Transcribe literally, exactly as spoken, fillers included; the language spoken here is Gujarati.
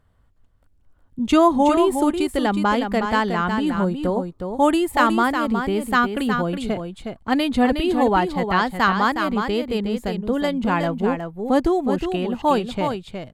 જો હોડી સૂચિત લંબાઈ કરતાં લાંબી હોય તો હોડી સામાન્ય રીતે સાંકડી હોય છે અને ઝડપી હોવા છતાં સામાન્ય રીતે તેનું સંતુલન જાળવવું વધુ મુશ્કેલ હોય છે.